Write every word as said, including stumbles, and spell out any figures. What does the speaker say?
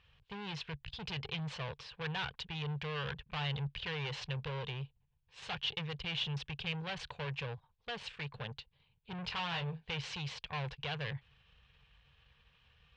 These repeated insults were not to be endured by an imperious nobility. Such invitations became less cordial, less frequent. In time, they ceased altogether.